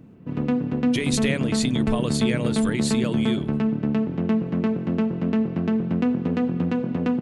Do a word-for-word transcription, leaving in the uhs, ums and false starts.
Jay Stanley, Senior Policy Analyst for A C L U.